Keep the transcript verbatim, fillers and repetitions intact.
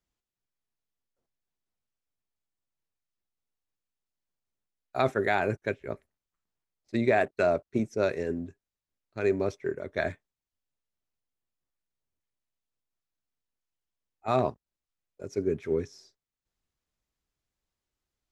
I forgot. I cut you off. So you got uh, pizza and honey mustard. Okay. Oh, that's a good choice.